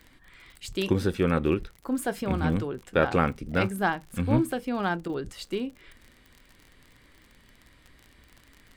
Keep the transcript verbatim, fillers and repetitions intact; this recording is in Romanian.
Știi? Cum să fii un adult? Cum să fii uh-huh. un adult. Pe da. Atlantic, da? Exact. Uh-huh. Cum să fii un adult, știi?